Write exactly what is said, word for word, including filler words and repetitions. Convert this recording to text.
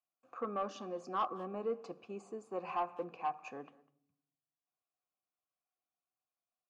Promotion is not limited to pieces that have been captured.